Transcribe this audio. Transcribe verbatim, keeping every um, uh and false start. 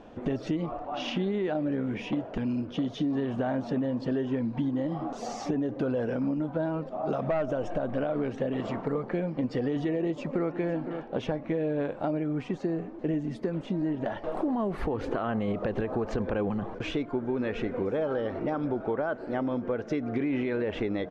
Și am reușit în cei cincizeci de ani să ne înțelegem bine, să ne tolerăm unul pe altul. La baza asta dragostea reciprocă, înțelegerea reciprocă, așa că am reușit să rezistăm cincizeci de ani. Cum au fost anii petrecuți împreună? Și cu bune și cu rele, ne-am bucurat, ne-am împărțit grijile și ne